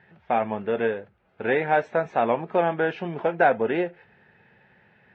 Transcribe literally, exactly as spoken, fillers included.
فرماندار ری هستن. سلام میکنم بهشون. میخوایم درباره